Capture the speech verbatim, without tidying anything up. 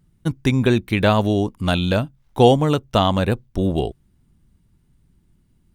തിങ്കൾ കിടാവോ നല്ല കോമളത്താമരപ്പൂവോ